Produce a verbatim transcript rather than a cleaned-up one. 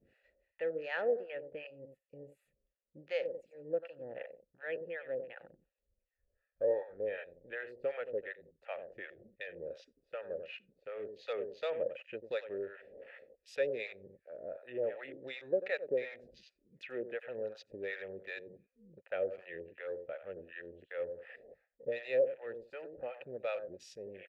The reality of things is this. You're looking at it right here, right now. Oh man, there's so much I could talk to in this. So much. So, so, so much. Just like we're saying, uh, you know, we, we look at things through a different lens today than we did a thousand years ago, five hundred years ago. And yet we're still talking about the same